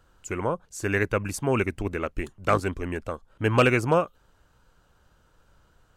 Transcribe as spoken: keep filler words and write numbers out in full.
Actuellement, c'est le rétablissement ou le retour de la paix, dans un premier temps. Mais malheureusement,